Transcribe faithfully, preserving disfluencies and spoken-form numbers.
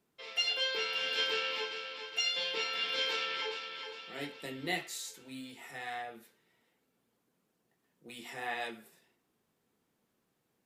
Right, then next we have we have